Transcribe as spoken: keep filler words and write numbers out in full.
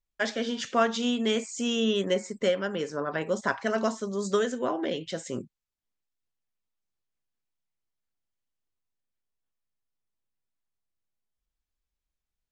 Acho que a gente pode ir nesse, nesse tema mesmo. Ela vai gostar, porque ela gosta dos dois igualmente, assim.